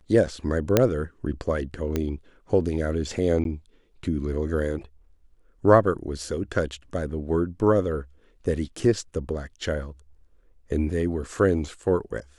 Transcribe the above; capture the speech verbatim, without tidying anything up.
"Yes, my brother," replied Toline, holding out his hand to Little Grand. Robert was so touched by the word brother that he kissed the black child, and they were friends forthwith.